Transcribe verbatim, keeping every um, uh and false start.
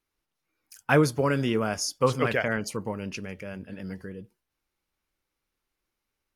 I was born in the U S. Both of my okay. parents were born in Jamaica and, and immigrated.